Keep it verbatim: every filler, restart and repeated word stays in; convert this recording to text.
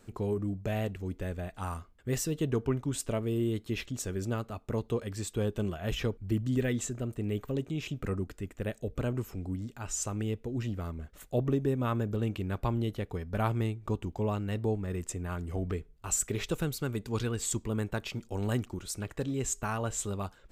kódu B dva T V A. Ve světě doplňků stravy je těžký se vyznat a proto existuje tenhle e-shop. Vybírají se tam ty nejkvalitnější produkty, které opravdu fungují a sami je používáme. V oblibě máme bylinky na paměť, jako je brahmy, gotu kola nebo medicinální houby. A s Krištofem jsme vytvořili suplementační online kurz, na který je stále sleva